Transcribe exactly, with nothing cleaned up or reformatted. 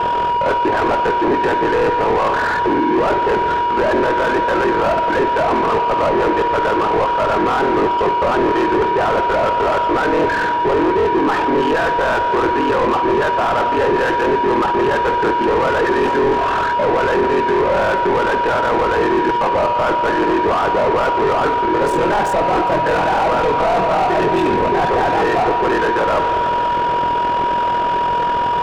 اتهامات الجاهلية فهو يؤكد بأن ذلك ليس أمرا قضائيا بقدر ما هو خرمان من السلطان يريد استعادة العرش العثماني ويريد محميات كردية ومحميات عربية إلى جانب محميات تركيا، ولا يريد ولا يريد دول جارة ولا يريد صداقات، بل يريد عداوات ويعز من هناك صداقات هناك علاقات.